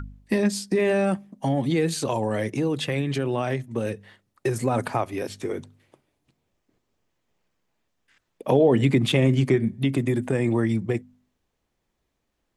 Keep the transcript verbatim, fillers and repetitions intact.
It's yeah, oh yeah, it's all right. It'll change your life, but there's a lot of caveats to it. Or you can change. You can you can do the thing where you make